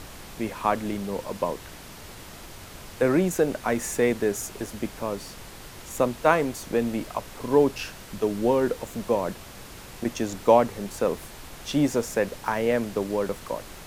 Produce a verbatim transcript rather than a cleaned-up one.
we hardly know about. The reason I say this is because sometimes when we approach the Word of God, which is God Himself, Jesus said, I am the Word of God.